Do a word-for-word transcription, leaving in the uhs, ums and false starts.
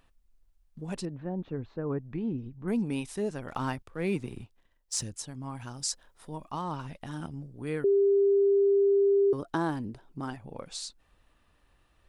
"What adventure so it be? Bring me thither, I pray thee," said Sir Marhaus, "for I am weary, and my horse."